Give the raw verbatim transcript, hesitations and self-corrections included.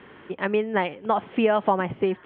I mean like not fear for my safety